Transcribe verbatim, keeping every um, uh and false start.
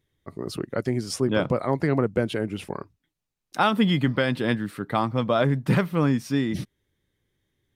this week. I think he's a sleeper, yeah. but I don't think I'm going to bench Andrews for him. I don't think you can bench Andrews for Conklin, but I would definitely see